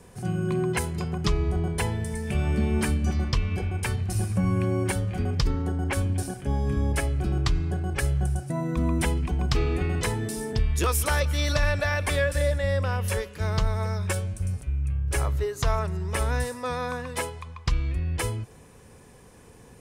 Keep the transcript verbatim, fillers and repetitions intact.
Just like the land that bear the name Africa, love is on my mind.